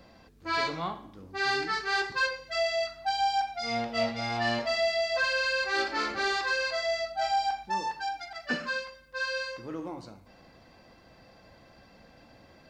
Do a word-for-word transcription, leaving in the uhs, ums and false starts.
C'est comment? Do. Do. Il va au vent, ça.